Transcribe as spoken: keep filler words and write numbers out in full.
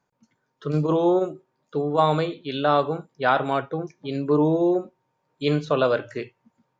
துன்புறூஉம் துவ்வாமை இல்லாகும் யார்மாட்டும் இன்புறூஉம் இன்சொலவர்க்கு